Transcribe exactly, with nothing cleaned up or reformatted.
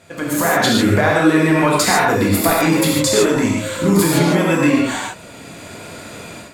Fragilely, battling immortality, fighting futility, losing humility.